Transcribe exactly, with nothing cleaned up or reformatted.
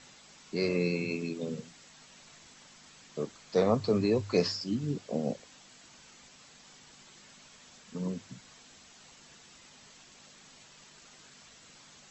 Eh, tengo entendido que sí. Eh, mm,